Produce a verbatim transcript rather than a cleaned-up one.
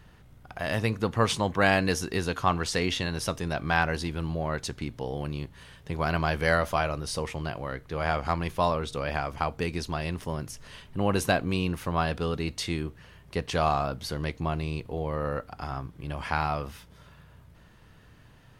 I think the personal brand is is a conversation, and it's something that matters even more to people when you think about, am I verified on the social network? Do I have, how many followers do I have? How big is my influence? And what does that mean for my ability to get jobs or make money or, um, you know, have